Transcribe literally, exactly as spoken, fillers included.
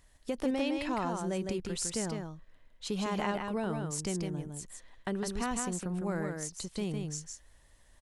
Yet the main cause lay deeper still. She had outgrown stimulants and was passing from words to things.